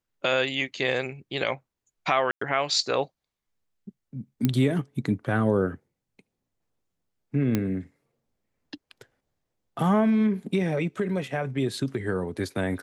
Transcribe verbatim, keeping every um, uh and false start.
Uh, you can, you know, power your house still. Yeah, you can power. Hmm. Um, yeah, you pretty much have to be a superhero with this thing.